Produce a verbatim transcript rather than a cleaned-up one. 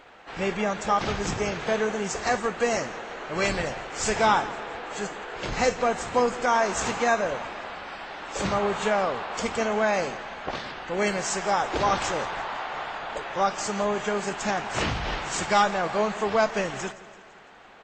may be on top of his game, better than he's ever been. And wait a minute, Sagat just headbutts both guys together. Samoa Joe kicking away. But wait a minute, Sagat blocks it. Blocks Samoa Joe's attempt. Sagat now going for weapons. It's